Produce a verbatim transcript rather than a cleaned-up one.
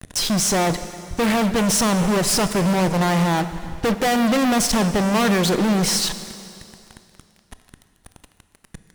He said, "There have been some who have suffered more than I have, but then they must have been martyrs at least."